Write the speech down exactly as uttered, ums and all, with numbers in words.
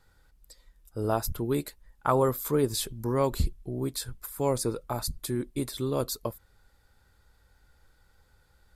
Last week our fridge broke which forced us to eat lots of